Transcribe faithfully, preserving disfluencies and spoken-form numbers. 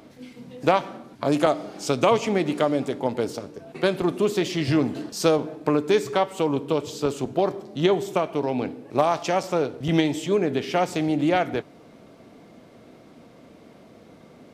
Da? Adică să dau și medicamente compensate. Pentru tuse și junghi, să plătesc absolut toți, să suport eu statul român. La această dimensiune de șase miliarde